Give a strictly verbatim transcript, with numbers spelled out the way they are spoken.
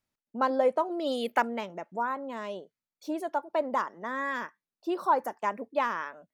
มันเลยต้องมีตำแหน่งแบบว่านไงที่จะต้องเป็นด่านหน้าที่คอยจัดการทุกอย่าง